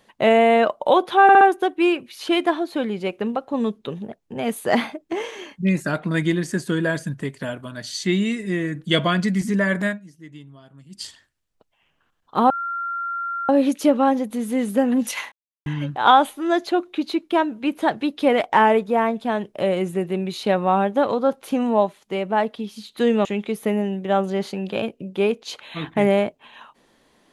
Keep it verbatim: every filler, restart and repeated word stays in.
Ee, o tarzda bir şey daha söyleyecektim. Bak unuttum. Ne- Neyse. Neyse aklına gelirse söylersin tekrar bana. Şeyi e, yabancı dizilerden izlediğin var mı hiç? Abi hiç yabancı dizi izlemedim. Hmm. Aslında çok küçükken bir ta- bir kere ergenken e, izlediğim bir şey vardı. O da Teen Wolf diye. Belki hiç duymadım. Çünkü senin biraz yaşın ge- geç. Okey. Hani